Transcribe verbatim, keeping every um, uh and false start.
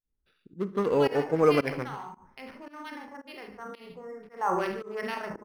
¿O, Bueno, o es cómo lo que manejan? no, es que uno maneja directamente desde el agua lluvia la